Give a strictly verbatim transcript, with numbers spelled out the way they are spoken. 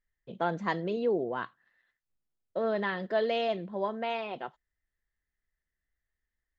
ตอนฉันไม่อยู่อ่ะเออนางก็เล่นเพราะว่าแม่กับ